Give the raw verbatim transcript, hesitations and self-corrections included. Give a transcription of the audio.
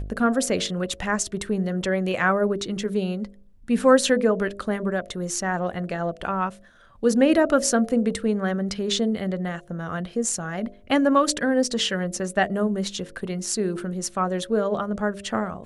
the conversation which passed between them during the hour which intervened, before Sir Gilbert clambered up to his saddle and galloped off, was made up of something between lamentation and anathema on his side, and the most earnest assurances that no mischief could ensue from his father's will on the part of Charles.